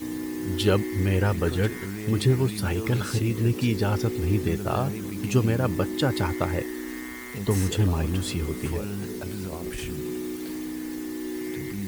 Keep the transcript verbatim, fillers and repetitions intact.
जब मेरा बजट मुझे वो साइकिल खरीदने की इजाज़त नहीं देता जो मेरा बच्चा चाहता है, तो मुझे मायूसी होती है।